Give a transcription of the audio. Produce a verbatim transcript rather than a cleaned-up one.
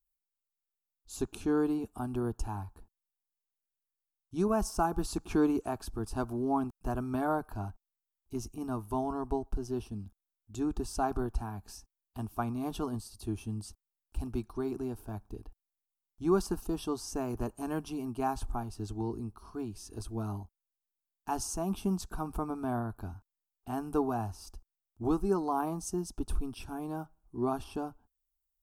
Security under attack. U S cybersecurity experts have warned that America is in a vulnerable position due to cyber attacks, and financial institutions can be greatly affected. U S officials say that energy and gas prices will increase as well. As sanctions come from America and the West, will the alliances between China, Russia,